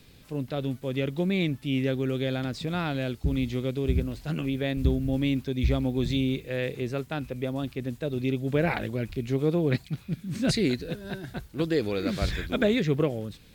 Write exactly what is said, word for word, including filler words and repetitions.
affrontato un po' di argomenti da quello che è la nazionale, alcuni giocatori che non stanno vivendo un momento, diciamo così, eh, esaltante. Abbiamo anche tentato di recuperare qualche giocatore. Sì, eh, lodevole da parte tua. Vabbè, io ci provo.